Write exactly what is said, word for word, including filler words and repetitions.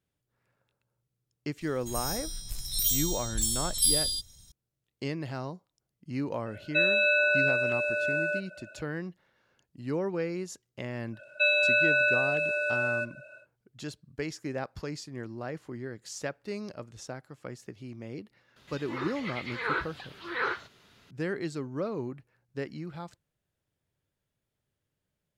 If you're alive, you are not yet in hell. You are here. You have an opportunity to turn your ways and to give God um, just basically that place in your life where you're accepting of the sacrifice that he made, but it will not make you perfect. There is a road that you have to